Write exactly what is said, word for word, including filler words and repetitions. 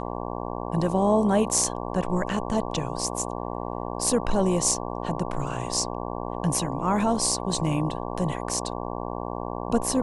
And of all knights that were at that jousts, Sir Pelleas had the prize, and Sir Marhaus was named the next. But Sir